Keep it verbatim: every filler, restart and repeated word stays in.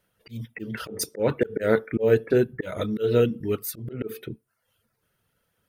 Dient dem Transport der Bergleute, der andere nur zur Belüftung.